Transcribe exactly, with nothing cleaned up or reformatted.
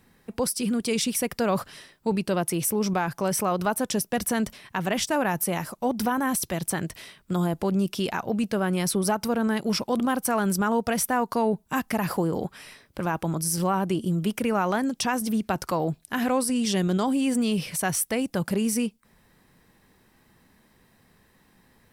postihnutejších sektoroch. V ubytovacích službách klesla o dvadsaťšesť percent a v reštauráciách o dvanásť percent. Mnohé podniky a ubytovania sú zatvorené už od marca len s malou prestávkou a krachujú. Prvá pomoc z vlády im vykryla len časť výpadkov a hrozí, že mnohí z nich sa z tejto krízy